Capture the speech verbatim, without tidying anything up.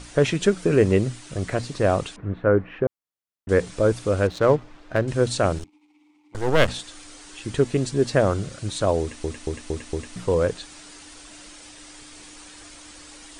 So she took the linen and cut it out and sewed shirts of it both for herself and her son. The rest she took into the town and sold for it.